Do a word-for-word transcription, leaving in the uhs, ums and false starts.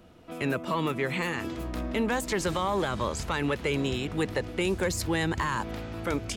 in the palm of your hand. Investors of all levels find what they need with the Think or Swim app from